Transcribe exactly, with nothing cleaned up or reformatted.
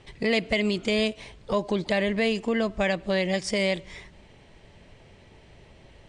Le permite ocultar el vehículo para poder acceder